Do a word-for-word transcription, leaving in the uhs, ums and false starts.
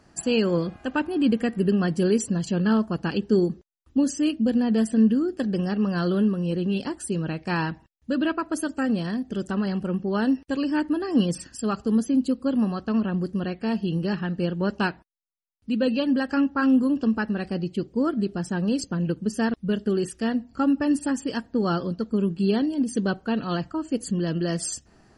Seoul, tepatnya di dekat Gedung Majelis Nasional kota itu. Musik bernada sendu terdengar mengalun mengiringi aksi mereka. Beberapa pesertanya, terutama yang perempuan, terlihat menangis sewaktu mesin cukur memotong rambut mereka hingga hampir botak. Di bagian belakang panggung tempat mereka dicukur dipasangi spanduk besar bertuliskan kompensasi aktual untuk kerugian yang disebabkan oleh covid sembilan belas.